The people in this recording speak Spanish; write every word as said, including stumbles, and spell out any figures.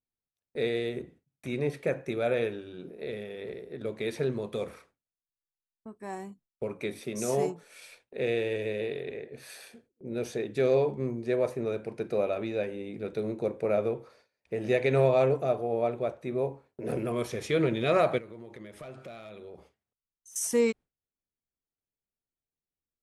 Eh, tienes que activar el, eh, lo que es el motor, Ok, porque si no, sí. eh, no sé, yo mm, llevo haciendo deporte toda la vida y lo tengo incorporado. El día que no hago, hago algo activo, no, no me obsesiono ni nada, pero como que me falta algo. Sí,